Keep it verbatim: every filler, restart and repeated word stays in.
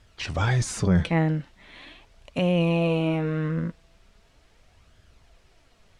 שבע עשרה. כן.